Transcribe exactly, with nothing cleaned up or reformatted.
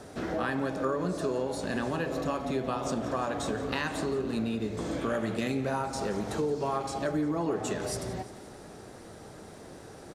I'm with Irwin Tools, and I wanted to talk to you about some products that are absolutely needed for every gang box, every toolbox, every roller chest.